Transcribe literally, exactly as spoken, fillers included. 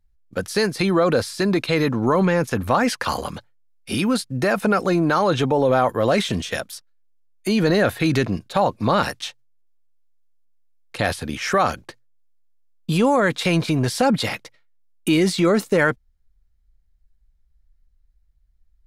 But since he wrote a syndicated romance advice column, he was definitely knowledgeable about relationships, even if he didn't talk much. Cassidy shrugged. You're changing the subject. Is your therapist